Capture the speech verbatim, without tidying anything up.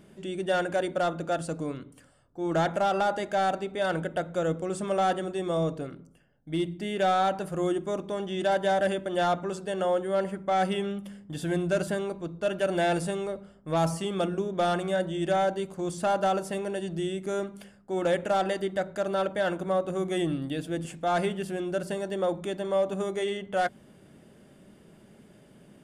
ਠੀਕ ਜਾਣਕਾਰੀ ਪ੍ਰਾਪਤ ਕਰ ਸਕੋ। ਘੋੜਾ ਟਰਾਲਾ ਤੇ ਕਾਰ ਦੀ ਭਿਆਨਕ ਟੱਕਰ, ਪੁਲਿਸ ਮੁਲਾਜ਼ਮ ਦੀ ਮੌਤ। ਬੀਤੀ ਰਾਤ ਫਿਰੋਜ਼ਪੁਰ ਤੋਂ ਜੀਰਾ ਜਾ ਰਹੇ ਪੰਜਾਬ ਪੁਲਿਸ ਦੇ ਨੌਜਵਾਨ ਸਿਪਾਹੀ ਜਸਵਿੰਦਰ ਸਿੰਘ ਪੁੱਤਰ ਜਰਨੈਲ ਸਿੰਘ ਵਾਸੀ ਮੱਲੂ ਬਾਣੀਆਂ ਜੀਰਾ ਦੀ ਖੋਸਾ ਦਲ ਸਿੰਘ ਨਜ਼ਦੀਕ ਘੋੜੇ ਟਰਾਲੇ ਦੀ ਟੱਕਰ ਨਾਲ ਭਿਆਨਕ ਮੌਤ ਹੋ ਗਈ, ਜਿਸ ਵਿੱਚ ਸਿਪਾਹੀ ਜਸਵਿੰਦਰ ਸਿੰਘ ਦੀ ਮੌਕੇ ਤੇ ਮੌਤ ਹੋ ਗਈ।